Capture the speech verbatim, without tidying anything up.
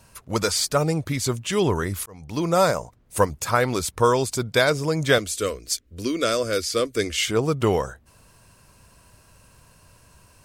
with a stunning piece of jewelry from Blue Nile. From timeless pearls to dazzling gemstones, Blue Nile has something she'll adore.